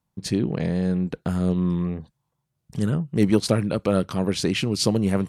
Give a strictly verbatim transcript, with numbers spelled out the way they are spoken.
to, and um, you know, maybe you'll start up a conversation with someone you haven't